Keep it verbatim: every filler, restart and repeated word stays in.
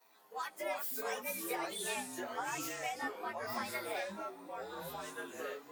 Quarter final जारी है और आज पहला क्वार्टर फाइनल है।